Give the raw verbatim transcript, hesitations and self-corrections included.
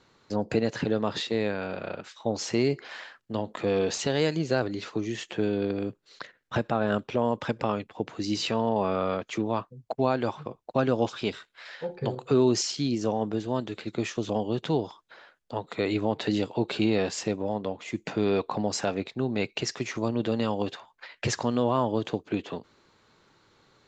Ils ont pénétré le marché euh, français. Donc, euh, c'est réalisable. Il faut juste euh, préparer un plan, préparer une proposition, euh, tu vois, quoi leur, quoi leur offrir. Ok, Donc, eux aussi, ils auront besoin de quelque chose en retour. Donc, euh, ils vont te dire, OK, euh, c'est bon, donc tu peux commencer avec nous, mais qu'est-ce que tu vas nous donner en retour? Qu'est-ce qu'on aura en retour plutôt?